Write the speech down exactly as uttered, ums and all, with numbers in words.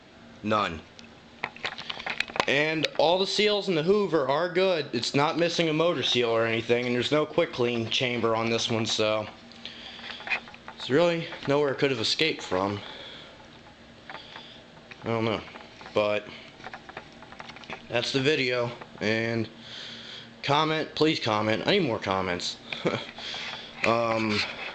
None. And all the seals in the Hoover are good. It's not missing a motor seal or anything, and there's no quick clean chamber on this one, so it's really nowhere it could have escaped from. I don't know. But that's the video, and comment, please comment. I need more comments. um